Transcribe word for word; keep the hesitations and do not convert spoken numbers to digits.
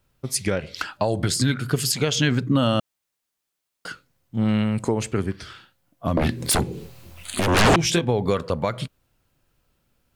цигари. А обясни ли какъв е сегашният вид на... Какво имаш предвид? Ами, въобще Българ табак и